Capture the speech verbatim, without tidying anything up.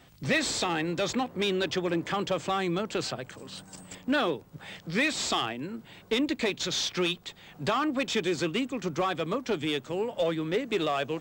This sign does not mean that you will encounter flying motorcycles. No, this sign indicates a street down which it is illegal to drive a motor vehicle, or you may be liable